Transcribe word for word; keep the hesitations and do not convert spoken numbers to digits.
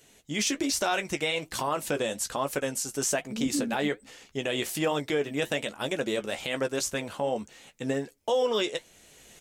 you should be starting to gain confidence. Confidence is the second key. So now you're, you know, you're feeling good and you're thinking, I'm going to be able to hammer this thing home. And then only